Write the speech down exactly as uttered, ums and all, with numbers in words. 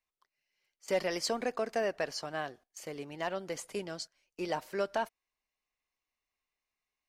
Se realizó un recorte de personal, se eliminaron destinos y la flota